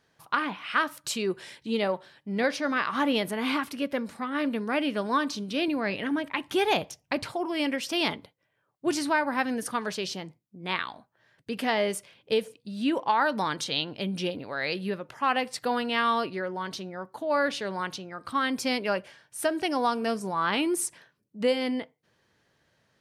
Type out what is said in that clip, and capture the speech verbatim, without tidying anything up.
I have to, you know, nurture my audience and I have to get them primed and ready to launch in January. And I'm like, I get it. I totally understand, which is why we're having this conversation now. Because if you are launching in January, you have a product going out, you're launching your course, you're launching your content, you're like something along those lines, then